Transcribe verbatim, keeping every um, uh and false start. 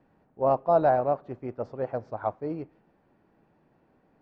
وقال عراقجي في تصريح صحفي: